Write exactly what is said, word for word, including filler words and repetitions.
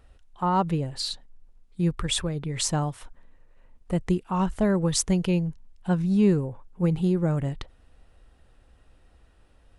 obvious, you persuade yourself, that the author was thinking of you when he wrote it.